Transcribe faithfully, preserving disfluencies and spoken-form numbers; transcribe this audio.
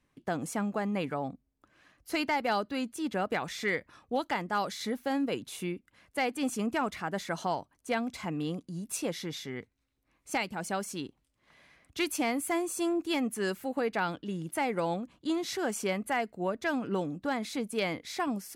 等相关内容。崔代表对记者表示，我感到十分委屈，在进行调查的时候将阐明一切事实。下一条消息，之前三星电子副会长李在镕因涉嫌在国政垄断事件上诉